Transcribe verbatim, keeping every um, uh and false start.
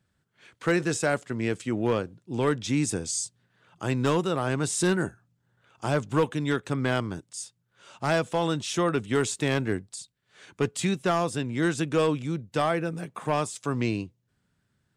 Pray this after me if you would. Lord Jesus, I know that I am a sinner. I have broken your commandments. I have fallen short of your standards. But two thousand years ago, you died on that cross for me.